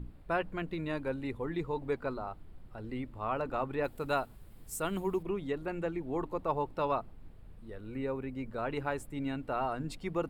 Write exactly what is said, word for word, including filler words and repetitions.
ಬ್ಯಾಡ್ಮಿಂಟನ್ಯಾಗ್ ಅಲ್ಲಿ ಹೊಳ್ಳಿ ಹೋಗ್ಬೇಕಲಾ ಅಲ್ಲಿ ಭಾಳ ಗಾಬ್ರಿ ಆಗ್ತದ. ಸಣ್ ಹುಡುಗ್ರು ಎಲ್ಲಂದಲ್ಲಿ ಓಡ್ಕೊತ ಹೋಗ್ತಾವ. ಎಲ್ಲಿ ಅವ್ರಿಗಿ ಗಾಡಿ ಹಾಯ್ಸ್ತೀನಿ ಅಂತ ಅಂಜ್ಕಿ ಬರ್ತದ.